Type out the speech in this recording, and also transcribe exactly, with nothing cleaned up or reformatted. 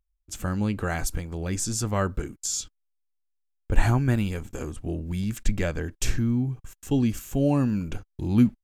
firmly grasping the laces of our boots. But how many of those will weave together two fully formed loops